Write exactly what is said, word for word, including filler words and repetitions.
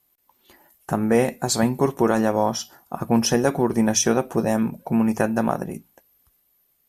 També es va incorporar llavors al Consell de Coordinació de Podem Comunitat de Madrid.